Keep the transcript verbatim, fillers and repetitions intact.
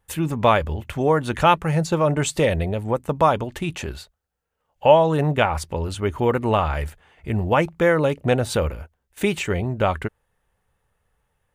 through the Bible towards a comprehensive understanding of what the Bible teaches. All In Gospel is recorded live in White Bear Lake, Minnesota, featuring Doctor